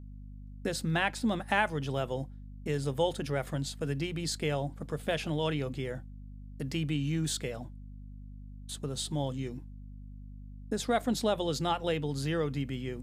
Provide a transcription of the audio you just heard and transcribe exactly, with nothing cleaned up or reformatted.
This maximum average level is the voltage reference for the dB scale for professional audio gear, the D B U scale. It's with a small u. This reference level is not labeled zero D B U.